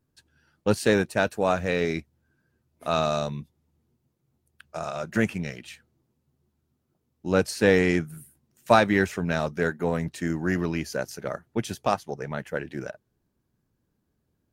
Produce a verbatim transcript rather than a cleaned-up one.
let's say the Tatuaje um, uh, drinking age. Let's say five years from now, they're going to re-release that cigar, which is possible. They might try to do that.